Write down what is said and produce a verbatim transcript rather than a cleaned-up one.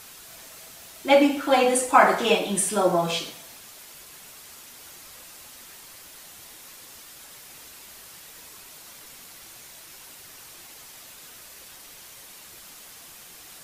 Let me play this part again in slow motion.